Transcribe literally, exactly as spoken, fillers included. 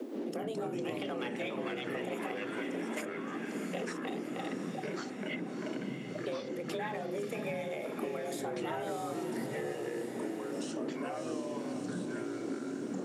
Crónico. Es que lo maté como manejo. Eh, claro, viste que como los soldados. Como los soldados.